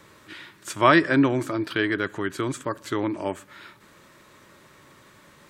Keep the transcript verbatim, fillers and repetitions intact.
zwei Änderungsanträge der Koalitionsfraktionen auf